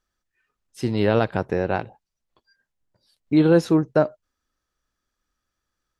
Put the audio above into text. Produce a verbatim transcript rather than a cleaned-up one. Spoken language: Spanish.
sin ir a la catedral. Y resulta